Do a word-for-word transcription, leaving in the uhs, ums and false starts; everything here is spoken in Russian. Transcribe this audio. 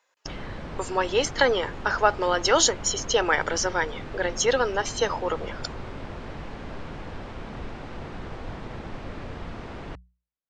В моей стране охват молодежи системой образования гарантирован на всех уровнях.